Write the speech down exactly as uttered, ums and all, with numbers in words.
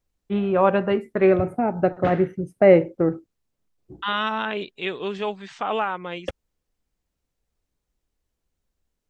e Hora da Estrela, sabe? Da Clarice Lispector. Ai, eu, eu já ouvi falar, mas